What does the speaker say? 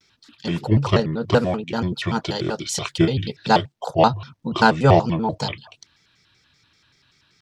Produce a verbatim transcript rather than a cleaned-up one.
Elles comprennent notamment les garnitures intérieures des cercueils, les plaques, croix ou gravures ornementales.